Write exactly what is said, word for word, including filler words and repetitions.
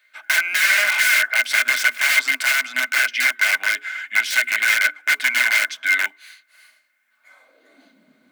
And their heart, I've said this a thousand times in the past year probably, you're sick of hearing it. What do new hearts do?